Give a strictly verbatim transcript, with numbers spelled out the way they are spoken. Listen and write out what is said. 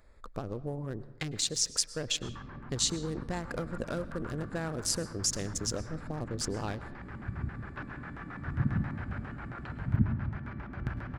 by the worn, anxious expression, and she went back over the open and avowed circumstances of her father's life.